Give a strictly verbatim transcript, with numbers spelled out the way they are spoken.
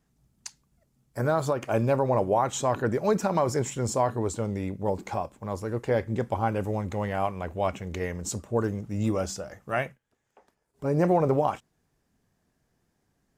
And then I was like, I never want to watch soccer. The only time I was interested in soccer was during the World Cup, when I was like, okay, I can get behind everyone going out and like watching a game and supporting the U S A, right? But I never wanted to watch.